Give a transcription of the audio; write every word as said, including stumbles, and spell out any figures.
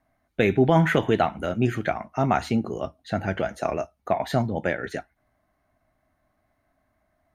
北部邦社会党的秘书长阿马辛格向他转交了搞笑诺贝尔奖。